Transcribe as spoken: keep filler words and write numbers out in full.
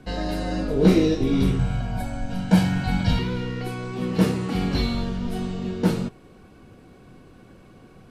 Willie.